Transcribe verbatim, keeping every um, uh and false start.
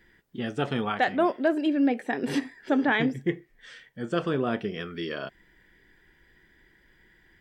Yeah, it's definitely lacking. That don't, doesn't even make sense sometimes. It's definitely lacking in the uh,